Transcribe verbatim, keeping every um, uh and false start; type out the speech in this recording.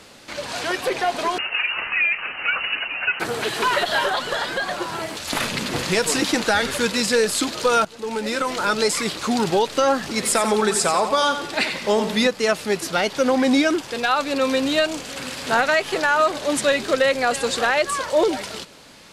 Herzlichen Dank für diese super Nominierung anlässlich Cool Water. Jetzt sind wir alle sauber und wir dürfen jetzt weiter nominieren. Genau, wir nominieren Neureichenau, unsere Kollegen aus der Schweiz und